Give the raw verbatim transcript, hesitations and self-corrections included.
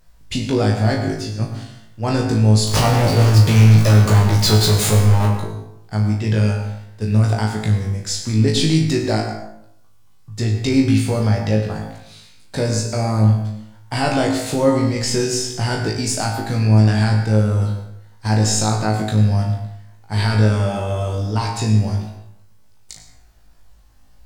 people I vibe with, you know. One of the most prominent ones being El Grande Toto from Morocco, and we did a the North African remix. We literally did that the day before my deadline, because um, I had like four remixes. I had the East African one, I had the I had a South African one, I had a Latin one,